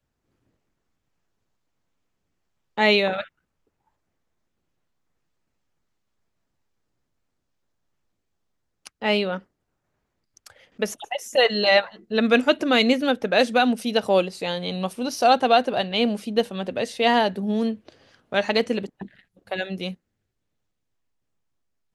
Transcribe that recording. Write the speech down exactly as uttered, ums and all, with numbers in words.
ايوه. ايوه. بس بحس ال... لما بنحط مايونيز ما بتبقاش بقى مفيدة خالص، يعني المفروض السلطة بقى تبقى ان هي مفيدة، فما تبقاش فيها دهون ولا الحاجات اللي بتاكل الكلام دي.